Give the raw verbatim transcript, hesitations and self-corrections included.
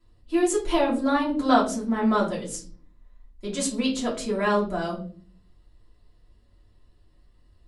Here is a pair of lined gloves of my mother's. They just reach up to your elbow.